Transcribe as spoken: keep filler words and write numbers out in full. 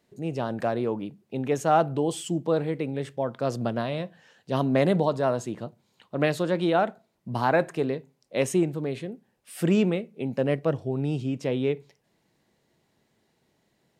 इतनी जानकारी होगी। इनके साथ दो सुपर हिट इंग्लिश पॉडकास्ट बनाए हैं जहां मैंने बहुत ज़्यादा सीखा, और मैंने सोचा कि यार भारत के लिए ऐसी इन्फॉर्मेशन फ्री में इंटरनेट पर होनी ही चाहिए।